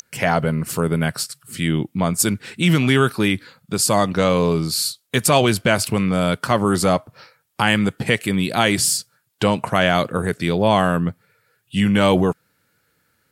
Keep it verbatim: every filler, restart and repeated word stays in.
cabin for the next few months. And even lyrically, the song goes, it's always best when the cover's up. I am the pick in the ice. Don't cry out or hit the alarm. You know, we're